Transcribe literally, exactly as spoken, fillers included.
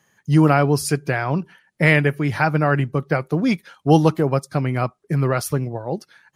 you and I will sit down. And if we haven't already booked out the week, we'll look at what's coming up in the wrestling world